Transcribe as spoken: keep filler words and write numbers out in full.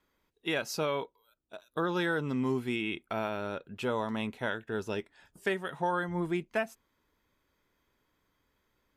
Yeah, so earlier in the movie, uh, Joe, our main character, is like, favorite horror movie? That's